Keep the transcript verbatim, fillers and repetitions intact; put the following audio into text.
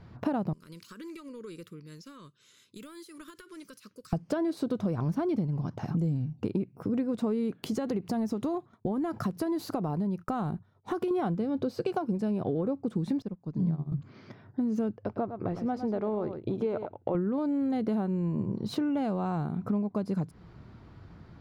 페라던가 아니면 다른 경로로 이게 돌면서 이런 식으로 하다 보니까 자꾸 가짜뉴스도 더 양산이 되는 것 같아요. 네. 그리고 저희 기자들 입장에서도 워낙 가짜뉴스가 많으니까 확인이 안 되면 또 쓰기가 굉장히 어렵고 조심스럽거든요. 음. 그래서 아까 말씀하신, 말씀하신 대로, 대로 이게 언론에 대한 신뢰와 그런 것까지 같이